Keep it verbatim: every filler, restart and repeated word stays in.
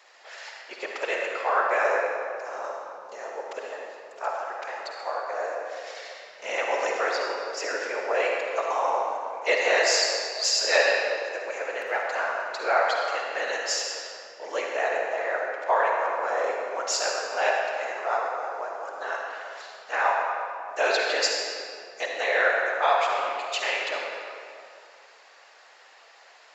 You can put in the cargo. Um, yeah, we'll put in five hundred pounds of cargo. And we'll leave her as a zero fuel weight alone. It has said that we have an en-route time of two hours and ten minutes. We'll leave that in there. Departing runway one seven left and arriving runway one nine. Now, those are just in there. They're optional. You can change them.